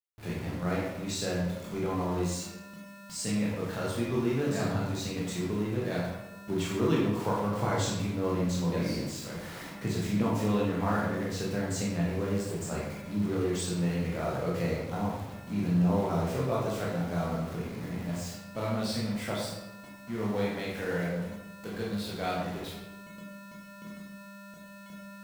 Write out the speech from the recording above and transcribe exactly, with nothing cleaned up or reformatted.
hymn, right? You said we don't always sing it because we believe it. Yeah. Sometimes we sing it to believe it. Yeah. Which really requires some humility and some obedience. Because yes. right. if you don't feel it in your heart, you're going to sit there and sing anyways. It's like you really are submitting to God. Okay, I don't even know how I feel about this right now, God. I'm putting it in your hands. But I'm going to sing and trust you're a way maker and the goodness of God.